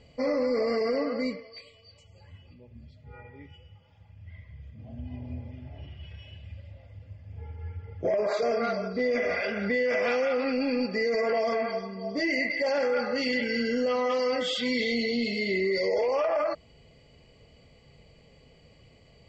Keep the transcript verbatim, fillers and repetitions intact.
وسبح بحمد ربك بالعشي